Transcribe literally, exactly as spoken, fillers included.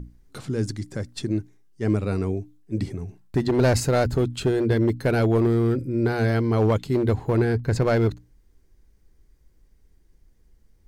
ክፍለ ዝግጅታችን ያመራነው እንዲህ ነው። የጅምላ ስርዓቶች እንደሚከናወኑና ያማዋኪ እንደሆነ ከሰብአዊ መብት